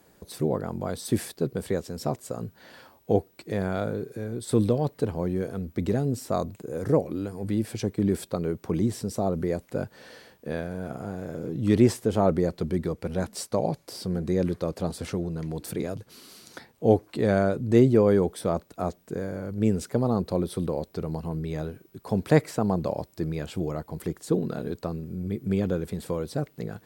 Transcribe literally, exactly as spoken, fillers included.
Frågan, vad är syftet med fredsinsatsen? Och eh, soldater har ju en begränsad roll och vi försöker lyfta nu polisens arbete, eh, juristers arbete och bygga upp en rättsstat som en del av transitionen mot fred. Och eh, det gör ju också att, att eh, minskar man antalet soldater om man har mer komplexa mandat i mer svåra konfliktzoner, utan m- mer där det finns förutsättningar.